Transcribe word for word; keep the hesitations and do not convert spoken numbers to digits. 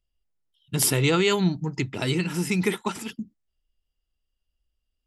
¿En serio había un multiplayer en Assassin's Creed cuatro?